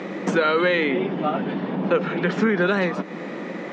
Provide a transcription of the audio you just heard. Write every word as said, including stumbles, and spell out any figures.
Zoe. The, the food are nice.